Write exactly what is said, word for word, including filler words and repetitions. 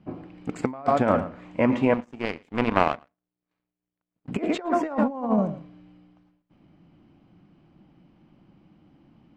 Looks the mod tone. M T M C H. Mini mod. Get yourself one!